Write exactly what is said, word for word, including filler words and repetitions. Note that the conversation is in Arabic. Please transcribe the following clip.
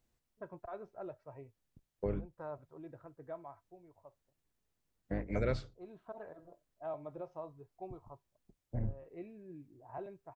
انت كنت عايز اسالك صحيح. قول. انت بتقولي دخلت جامعه حكومي وخاصه. مدرسة. ايه الفرق بقى؟ اه، مدرسه قصدي حكومي وخاصه. آه، ايه ال... هل انت